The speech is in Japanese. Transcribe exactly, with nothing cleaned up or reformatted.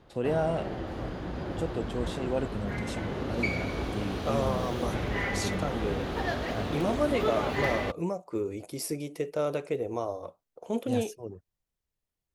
そりゃちょっと調子悪くなる年もあるよなっていうふうにああ、まあ、思ってる確かに、んで、はい。今までが、まあ、うまくいきすぎてただけで、まあ、本当いや、にそうです。